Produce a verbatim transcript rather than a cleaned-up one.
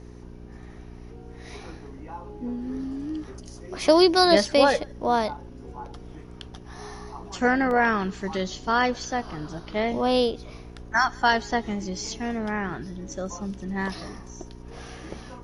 Should we build a Guess spaceship? What? what? Turn around for just five seconds, okay? Wait. Not five seconds, just turn around until something happens.